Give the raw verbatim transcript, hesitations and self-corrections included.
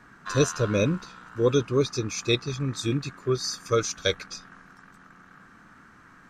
Testament wurde durch den städtischen Syndikus vollstreckt.